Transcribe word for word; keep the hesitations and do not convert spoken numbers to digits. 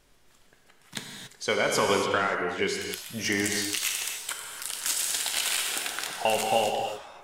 So that's all this brag is, just juice, all pulp.